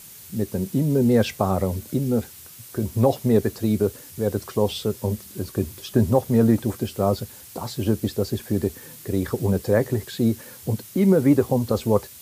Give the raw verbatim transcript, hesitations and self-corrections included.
mit dem immer mehr Sparen und immer noch mehr Betriebe werden geschlossen und es stehen noch mehr Leute auf der Straße. Das ist etwas, das ist für die Griechen unerträglich gewesen. Und immer wieder kommt das Wort